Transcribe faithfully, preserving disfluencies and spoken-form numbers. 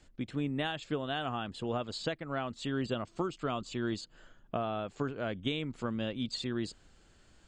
between Nashville and Anaheim. So we'll have a second-round series and a first-round series, uh, first uh, game from uh, each series.